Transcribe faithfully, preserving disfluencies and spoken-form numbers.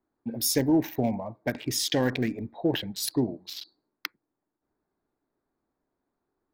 of several former but historically important schools.